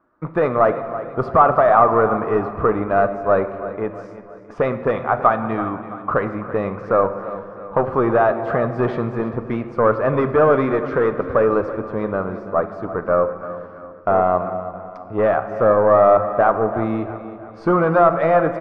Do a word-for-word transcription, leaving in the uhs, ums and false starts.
thing, like, the Spotify algorithm is pretty nuts. Like, it's same thing. I find new crazy things. So hopefully that transitions into Beatsource, and the ability to trade the playlist between them is like super dope. Um, yeah, so uh, that will be soon enough, and it's